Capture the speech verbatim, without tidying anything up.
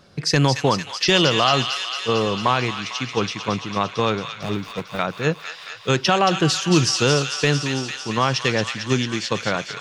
Xenofon, celălalt uh, mare discipol și continuator al lui Socrate, uh, cealaltă sursă pentru cunoașterea figurii lui Socrate.